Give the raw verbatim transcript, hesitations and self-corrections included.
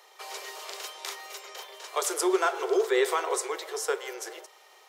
Aus den sogenannten Rohwäfern aus multikristallinen Silizium